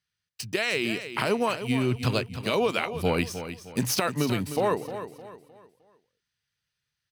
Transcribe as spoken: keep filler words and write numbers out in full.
Today, I want you to let go of that voice and start moving forward.